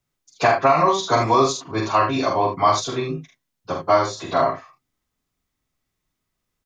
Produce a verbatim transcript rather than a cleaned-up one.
Capranos conversed with Hardy about mastering the bass guitar.